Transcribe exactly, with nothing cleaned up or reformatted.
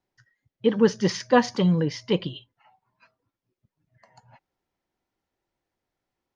It was disgustingly sticky.